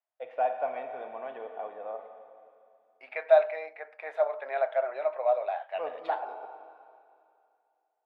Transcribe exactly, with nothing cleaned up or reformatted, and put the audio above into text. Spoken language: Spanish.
Exactamente, de mono aullo- aullador. ¿Y qué tal? ¿Qué, qué, qué sabor tenía la carne? Yo no he probado la carne Pues de la, chango.